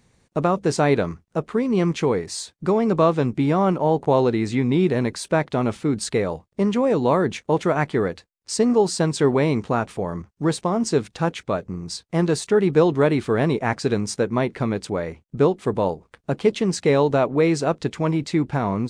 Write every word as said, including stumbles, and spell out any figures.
About this item, a premium choice, going above and beyond all qualities you need and expect on a food scale. Enjoy a large, ultra-accurate, single-sensor weighing platform, responsive touch buttons, and a sturdy build ready for any accidents that might come its way. Built for bulk, a kitchen scale that weighs up to twenty-two pounds